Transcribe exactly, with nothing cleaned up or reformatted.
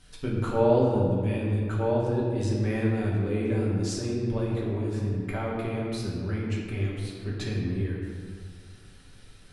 It's been called, and the man that called it is a man I've laid on the same blanket with in cow camps and ranger camps for ten years.